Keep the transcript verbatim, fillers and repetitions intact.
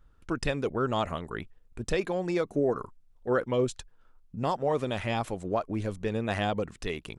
Pretend that we're not hungry, but take only a quarter, or at most, not more than a half of what we have been in the habit of taking.